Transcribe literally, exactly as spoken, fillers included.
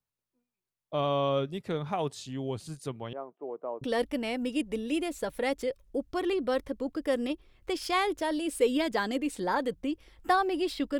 呃，你可能好奇我是怎么样做到的。 clerk ने मिगी दिल्ली दे सफरै च उप्परली बर्थ बुक करने ते शैल चाल्ली सेइयै जाने दी सलाह् दित्ती तां मिगी शुकर